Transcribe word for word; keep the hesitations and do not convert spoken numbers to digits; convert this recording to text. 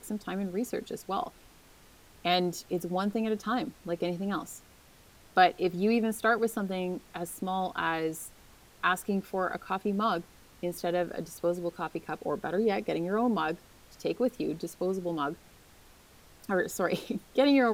some time and research as well. And it's one thing at a time, like anything else. But if you even start with something as small as asking for a coffee mug instead of a disposable coffee cup, or better yet, getting your own mug to take with you, disposable mug, or sorry, getting your